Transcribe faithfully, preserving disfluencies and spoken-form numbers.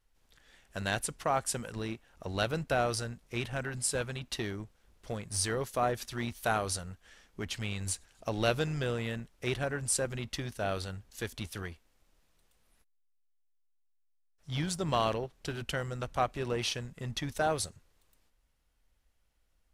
and that's approximately eleven thousand eight hundred seventy-two point zero five three thousand, which means eleven million eight hundred seventy-two thousand fifty-three. Use the model to determine the population in two thousand.